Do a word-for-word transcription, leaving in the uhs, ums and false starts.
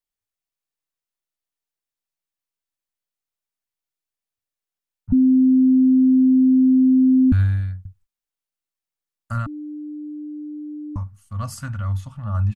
آه، انا في راس سدر او سخنة ما عنديش